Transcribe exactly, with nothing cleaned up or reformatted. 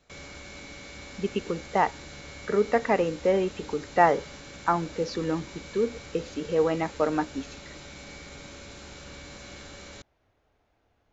Dificultad: ruta carente de dificultades, aunque su longitud exige buena forma física.